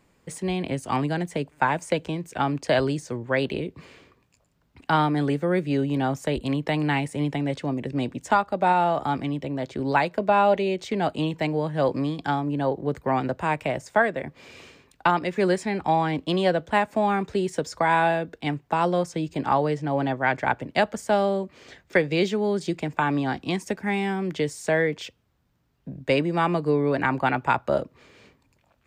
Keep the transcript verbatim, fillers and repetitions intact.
Listening, it's only going to take five seconds um to at least rate it. Um, and leave a review, you know, say anything nice, anything that you want me to maybe talk about, um, anything that you like about it, you know, anything will help me, um, you know, with growing the podcast further. Um, if you're listening on any other platform, please subscribe and follow so you can always know whenever I drop an episode. For visuals, you can find me on Instagram. Just search Baby Mama Guru and I'm going to pop up.